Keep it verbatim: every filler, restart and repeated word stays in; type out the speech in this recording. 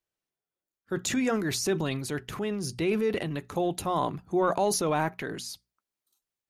Her two younger siblings are twins David and Nicole Thom, who are also actors.